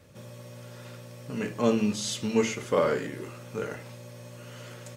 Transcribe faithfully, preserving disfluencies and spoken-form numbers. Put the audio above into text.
Let me unsmushify you there.